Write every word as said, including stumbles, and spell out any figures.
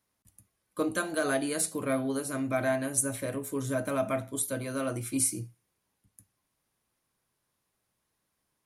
Compta amb galeries corregudes amb baranes de ferro forjat a la part posterior de l'edifici.